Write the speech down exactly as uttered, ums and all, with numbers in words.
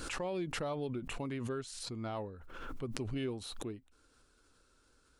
The trolley traveled at twenty versts an hour, but the wheels squeaked.